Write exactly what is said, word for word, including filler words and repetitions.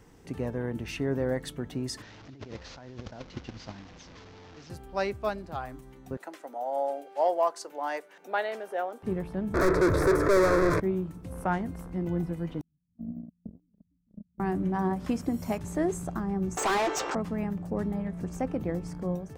together and to share their expertise and to get excited about teaching science. This is Play Fun Time. They come from all, all walks of life. My name is Ellen Peterson. I teach sixth grade elementary science in Windsor, Virginia. From uh, Houston, Texas. I am Science Program Coordinator for Secondary Schools.